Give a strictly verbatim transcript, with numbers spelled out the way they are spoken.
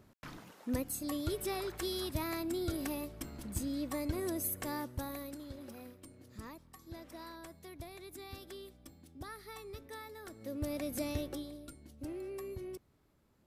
मछली जल की रानी है, जीवन उसका पानी है। हाथ लगाओ तो डर जाएगी, बाहर निकालो तो मर जाएगी।